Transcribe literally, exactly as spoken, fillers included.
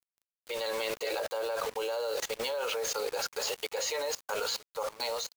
Finalmente, la tabla acumulada definió el resto de las clasificaciones a los torneos